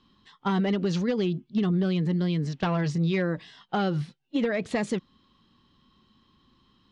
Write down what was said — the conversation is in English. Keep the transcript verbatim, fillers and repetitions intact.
Um, and it was really, you know, millions and millions of dollars a year of either excessive